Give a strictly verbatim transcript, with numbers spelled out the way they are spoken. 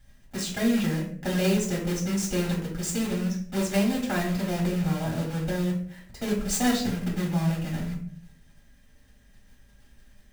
The stranger, amazed at this new state of the proceedings, was vainly trying to lay the umbrella over both, till the procession could move on again.